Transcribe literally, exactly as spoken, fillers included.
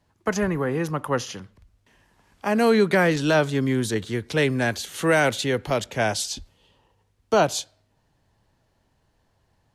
But anyway, here's my question. I know you guys love your music. You claim that throughout your podcast. But